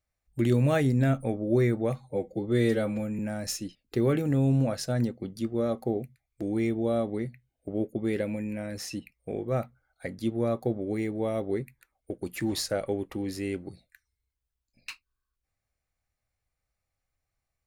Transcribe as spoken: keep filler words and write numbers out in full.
Buli omu ayina obuweebwa okubeera munnansi. Tewali n'omu asaanye kuggyibwako buweebwa bwe obw'okubeera munnansi oba aggyibwako buweebwa bwe okukyusa obutuuze bwe.